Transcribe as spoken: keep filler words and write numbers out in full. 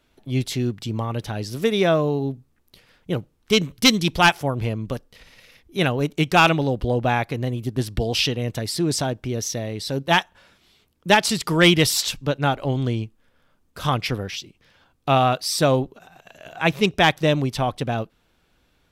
YouTube demonetized the video, you know, didn't didn't deplatform him, but, you know, it, it got him a little blowback, and then he did this bullshit anti-suicide P S A. So that that's his greatest, but not only, controversy. Uh, so I think back then we talked about